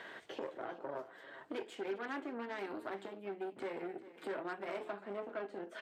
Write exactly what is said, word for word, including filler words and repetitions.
kit that I got. Literally, when I do my nails, I genuinely do do it on my bed. Like, I never go to a